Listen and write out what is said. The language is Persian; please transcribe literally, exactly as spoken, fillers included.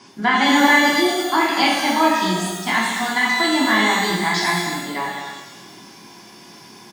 و بنابراین آن ارتباطی است که از سنت‌های معنوی نشأت می‌گیرد.